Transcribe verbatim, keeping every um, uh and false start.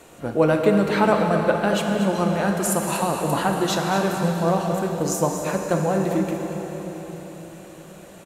ولكنه اتحرق وما تبقاش منه غير مئات الصفحات ومحدش عارف هم راحوا فين بالظبط، حتى مؤلف الكتاب